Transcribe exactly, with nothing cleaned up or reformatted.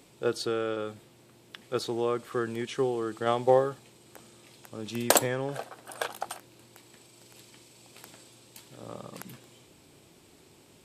That's a that's a lug for a neutral or ground bar on a G E panel. Um,